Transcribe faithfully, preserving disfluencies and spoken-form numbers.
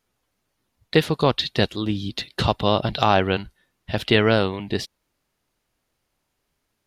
They forgot that lead, copper and iron have their own distinctive